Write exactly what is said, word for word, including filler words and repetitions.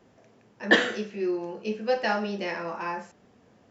I mean if you if people tell me then I will ask